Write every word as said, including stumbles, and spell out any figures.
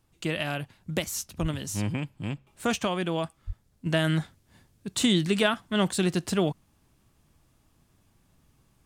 är bäst på något vis. Mm-hmm. Mm. Först har vi då den tydliga men också lite tråkiga